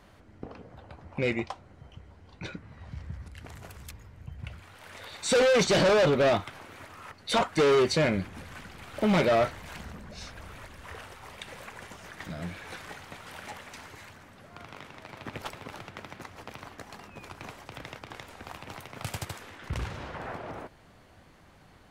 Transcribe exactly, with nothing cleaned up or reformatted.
Maybe. 서울 진짜 해가지고 첫 일 층. Oh my god. No.